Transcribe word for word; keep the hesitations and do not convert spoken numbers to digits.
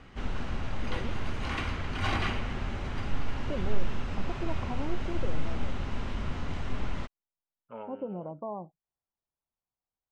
でも、私はかわいそうではない。なぜならば、